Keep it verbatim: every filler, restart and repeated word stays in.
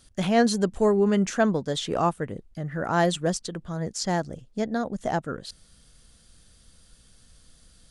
The hands of the poor woman trembled as she offered it, and her eyes rested upon it sadly, yet not with avarice.